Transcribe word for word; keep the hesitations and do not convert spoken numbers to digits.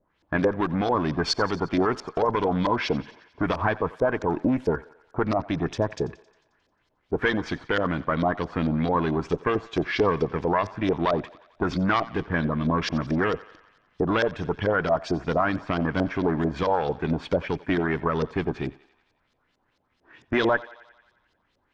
and Edward Morley discovered that the Earth's orbital motion through the hypothetical ether could not be detected. The famous experiment by Michelson and Morley was the first to show that the velocity of light does not depend on the motion of the Earth. It led to the paradoxes that Einstein eventually resolved in the special theory of relativity. The elect